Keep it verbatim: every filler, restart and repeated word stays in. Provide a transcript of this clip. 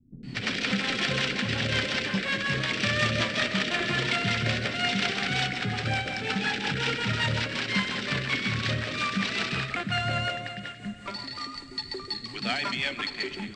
With I B M Dictation.